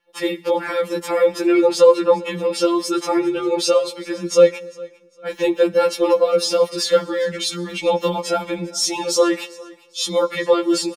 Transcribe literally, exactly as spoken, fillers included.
People don't have the time to know themselves, or don't give themselves the time to know themselves, because it's like, I think that that's when a lot of self-discovery or just original thoughts happen. It seems like smart people I've listened